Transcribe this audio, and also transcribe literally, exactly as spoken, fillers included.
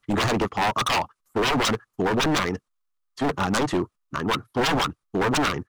you can go ahead and give Paul a call, four one four one nine two nine two nine one, four one four one nine